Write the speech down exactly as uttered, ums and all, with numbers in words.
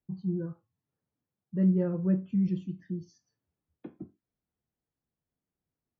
continua. Dahlia, vois-tu, je suis triste.